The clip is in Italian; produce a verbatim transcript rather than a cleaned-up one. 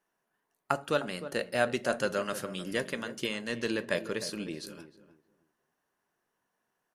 Attualmente è abitata da una famiglia che mantiene delle pecore sull'isola.